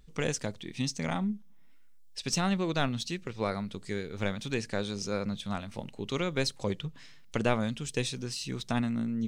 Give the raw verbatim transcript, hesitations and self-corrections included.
прес, както и в Instagram. Специални благодарности, предполагам тук е времето да изкажа за Национален фонд култура, без който предаването щеше да си остане на